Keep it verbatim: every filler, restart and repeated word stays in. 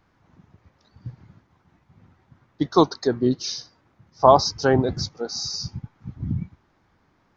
Pickled cabbage, fast train express.